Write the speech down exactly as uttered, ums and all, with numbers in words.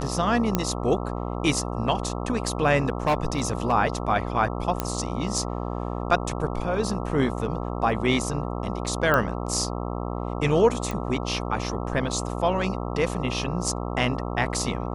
design in this book is not to explain the properties of light by hypotheses, but to propose and prove them by reason and experiments, in order to which I shall premise the following definitions and axioms.